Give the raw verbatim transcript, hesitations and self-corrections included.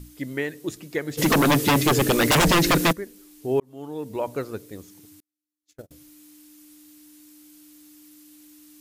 कि मैं उसकी केमिस्ट्री को मैंने चेंज कैसे करना है, कैसे चेंज करते हैं, फिर हार्मोनल ब्लॉकर्स लगते हैं उसको। अच्छा